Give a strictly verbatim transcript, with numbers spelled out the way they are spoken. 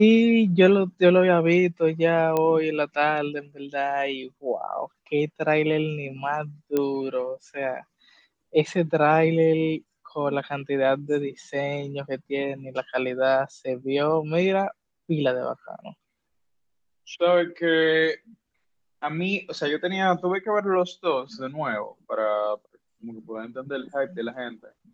Sí, yo lo, yo lo había visto ya hoy en la tarde, en verdad, y wow, qué tráiler ni más duro. O sea, ese tráiler con la cantidad de diseños que tiene y la calidad se vio, mira, pila de bacano. Sabes que a mí, o sea, yo tenía, tuve que ver los dos de nuevo para, para como que poder entender el hype de la gente.